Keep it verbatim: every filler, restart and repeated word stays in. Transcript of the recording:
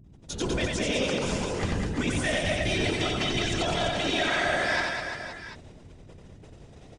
Stupidity! We said